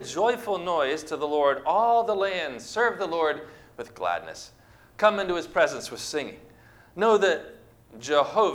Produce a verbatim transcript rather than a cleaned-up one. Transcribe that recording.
Joyful noise to the Lord, all the land. Serve the Lord with gladness. Come into his presence with singing. Know that Jehovah